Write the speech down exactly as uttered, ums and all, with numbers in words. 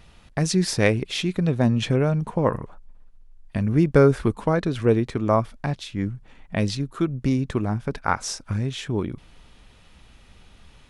As you say, she can avenge her own quarrel. And we both were quite as ready to laugh at you as you could be to laugh at us, I assure you.